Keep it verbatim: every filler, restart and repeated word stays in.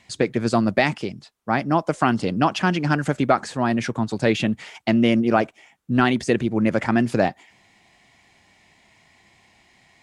perspective is on the back end, right? Not the front end, not charging one hundred fifty bucks for my initial consultation. And then you're like ninety percent of people never come in for that.